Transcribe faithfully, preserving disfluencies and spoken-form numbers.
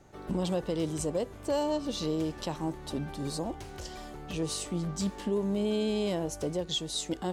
Moi, je m'appelle Elisabeth, j'ai quarante-deux ans. Je suis diplômée, c'est-à-dire que je suis